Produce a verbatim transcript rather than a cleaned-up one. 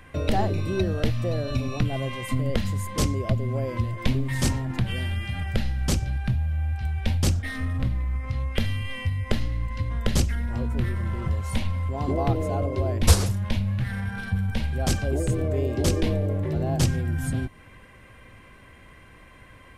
That gear right there, the one that I just hit, to spin the other way and it moves Sean to win. Hopefully we can do this. Come on, box, out of the way. You got places to be. By that I mean some...